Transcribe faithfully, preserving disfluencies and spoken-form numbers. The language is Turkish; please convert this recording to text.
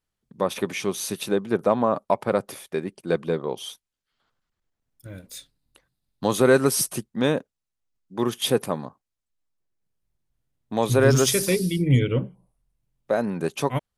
Başka bir şey olsa seçilebilirdi ama aperatif dedik. Leblebi olsun. Evet. Mozzarella stick mi? Bruschetta mı? Şimdi Mozzarella bruschette'yi s- bilmiyorum. ben de çok Ama